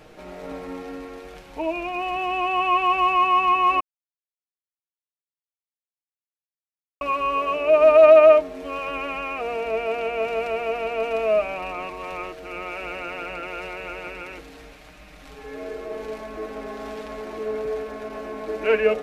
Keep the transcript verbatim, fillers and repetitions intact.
Delia